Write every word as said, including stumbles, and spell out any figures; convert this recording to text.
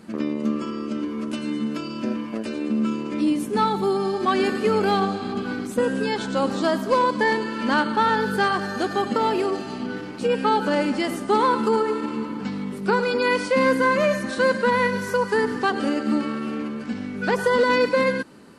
I znowu moje pióro sypnie szczodrze złotem, na palcach do pokoju cicho wejdzie spokój. W kominie się zaiskrzy pęk suchych patyków, weselej będzie.